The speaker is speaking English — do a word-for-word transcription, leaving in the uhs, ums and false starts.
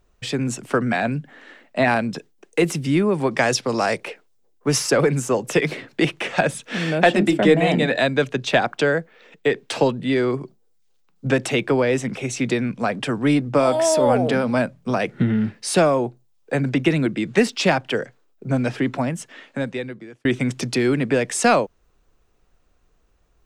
for men. And its view of what guys were like was so insulting because Emotions at the beginning and end of the chapter, it told you the takeaways in case you didn't like to read books oh. or want to do it. Went like, mm-hmm. so, and the beginning would be this chapter, and then the three points, and at the end would be the three things to do, and it'd be like, so,